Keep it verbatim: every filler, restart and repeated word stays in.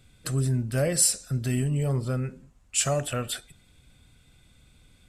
Within days the union then chartered